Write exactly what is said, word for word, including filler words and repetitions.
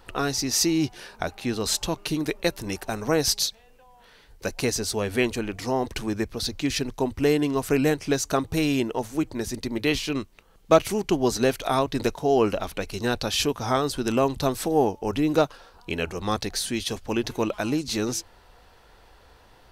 I C C accused of stoking the ethnic unrest. The cases were eventually dropped, with the prosecution complaining of relentless campaign of witness intimidation. But Ruto was left out in the cold after Kenyatta shook hands with the long-term foe, Odinga, in a dramatic switch of political allegiance